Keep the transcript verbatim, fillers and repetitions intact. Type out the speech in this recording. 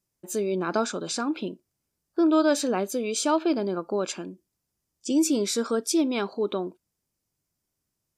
自于拿到手的商品，更多的是来自于消费的那个过程，仅仅是和界面互动。